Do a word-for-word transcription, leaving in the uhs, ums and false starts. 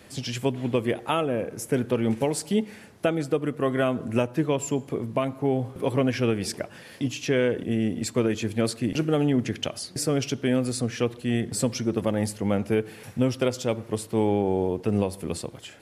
znaczy w odbudowie, ale z terytorium Polski. Tam jest dobry program dla tych osób w Banku Ochrony Środowiska. Idźcie i, i składajcie wnioski, żeby nam nie uciekł czas. Są jeszcze pieniądze, są środki, są przygotowane instrumenty. No już teraz trzeba po prostu ten los wylosować.